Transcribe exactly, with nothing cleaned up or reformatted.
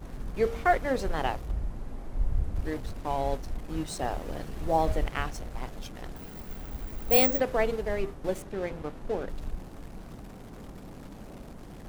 your partners in that effort, groups called U S O and Walden Asset Management, they ended up writing a very blistering report.